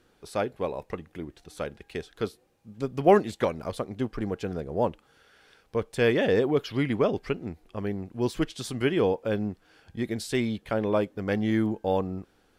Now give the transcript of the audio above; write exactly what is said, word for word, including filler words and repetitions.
side. Well, I'll probably glue it to the side of the case because the, the warranty's gone now, so I can do pretty much anything I want. But uh, yeah, it works really well printing. I mean, we'll switch to some video and you can see kind of like the menu on